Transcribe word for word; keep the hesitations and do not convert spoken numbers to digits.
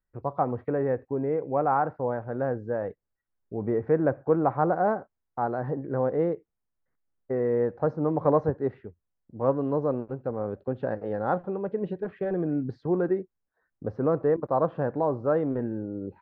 تتوقع المشكلة دي هتكون ايه، ولا عارف هو هيحلها ازاي. وبيقفل لك كل حلقة على اللي هو ايه, إيه تحس ان هم خلاص هيتقفشوا. بغض النظر ان انت ما بتكونش يعني عارف ان هم اكيد مش هيتقفشوا يعني من بالسهولة دي، بس اللي هو انت ايه ما تعرفش هيطلعوا ازاي من